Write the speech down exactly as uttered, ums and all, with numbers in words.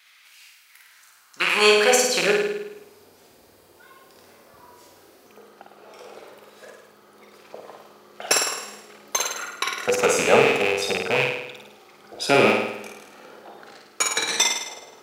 Devenez prêt si tu veux. Ça se passe bien, ton ancien école ? Ça va.